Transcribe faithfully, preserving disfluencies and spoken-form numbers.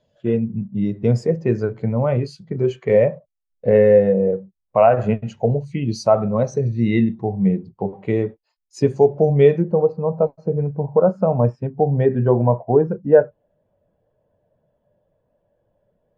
que, e tenho certeza que não é isso que Deus quer é, para a gente como filho, sabe? Não é servir Ele por medo, porque se for por medo, então você não está servindo por coração, mas sim por medo de alguma coisa e